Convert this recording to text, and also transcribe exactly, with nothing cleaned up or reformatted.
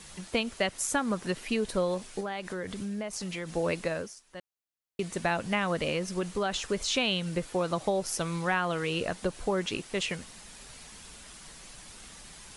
think that some of the futile, laggard messenger boy ghosts that reads about nowadays would blush with shame before the wholesome raillery of the porgy fisherman.